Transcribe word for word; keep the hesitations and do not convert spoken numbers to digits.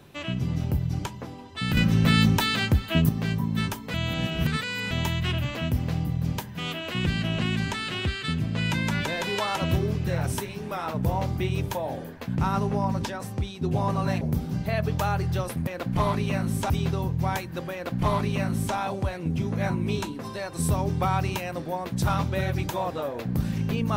Before I don't wanna just be the one to let everybody just at a party inside. See the right the way the party inside when you and me. There's somebody and one time baby got in my